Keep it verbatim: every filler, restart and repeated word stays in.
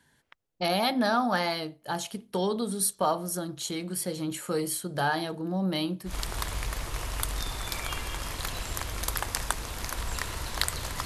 É, não, é. Acho que todos os povos antigos, se a gente for estudar em algum momento,